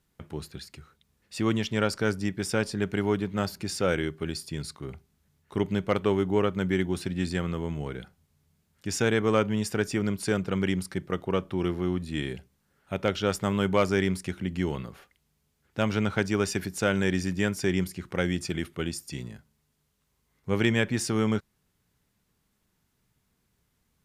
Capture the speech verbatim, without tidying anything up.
апостольских. Сегодняшний рассказ дееписателя приводит нас в Кесарию Палестинскую, крупный портовый город на берегу Средиземного моря. Кесария была административным центром римской прокуратуры в Иудее, а также основной базой римских легионов. Там же находилась официальная резиденция римских правителей в Палестине. Во время описываемых